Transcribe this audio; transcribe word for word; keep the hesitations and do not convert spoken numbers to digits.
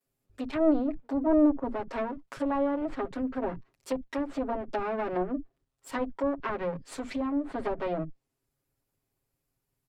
बिथांनि गुबुन मख'जाथाव खोलायारि सावथुनफोरा चेक्का चिवन्ता वानम, साइक' आरो सुफियान सुजातायम।